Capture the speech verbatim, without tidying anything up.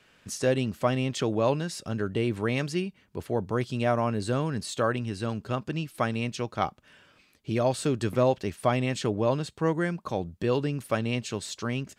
studying financial wellness under Dave Ramsey before breaking out on his own and starting his own company, Financial Cop. He also developed a financial wellness program called Building Financial Strength